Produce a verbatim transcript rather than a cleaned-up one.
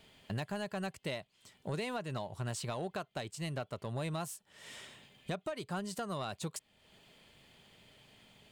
なかなかなくて、お電話でのお話が多かったいちねんだったと思います。やっぱり感じたのは直